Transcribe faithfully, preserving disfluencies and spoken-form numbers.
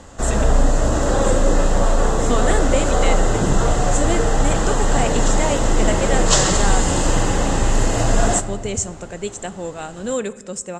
そうなんでみたいな、それね、どこかへ行きたいってだけだったら、じゃあトランスポーテーションとかできた方があの能力としては